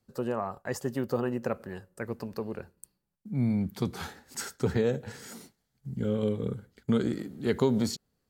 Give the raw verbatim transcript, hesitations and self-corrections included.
to dělá. A jestli ti u toho není trapně, tak o tom to bude. Hmm, to, to, to je... Jo, no, jako bys,